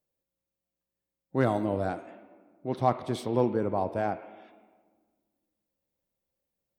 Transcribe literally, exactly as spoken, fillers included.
We all know that. We'll talk just a little bit about that.